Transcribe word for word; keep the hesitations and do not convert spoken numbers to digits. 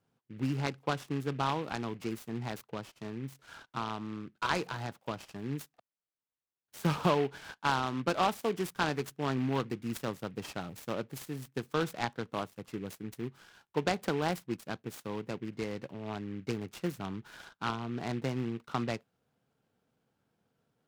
we had questions about. I know Jason has questions. Um, I, I have questions. So, um, but also just kind of exploring more of the details of the show. So if this is the first Afterthoughts that you listen to, go back to last week's episode that we did on Dana Chisholm, um, and then come back